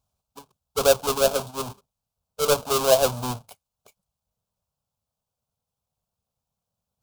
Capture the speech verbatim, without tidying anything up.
تبعت من واحد ليك تبعت من واحد ليك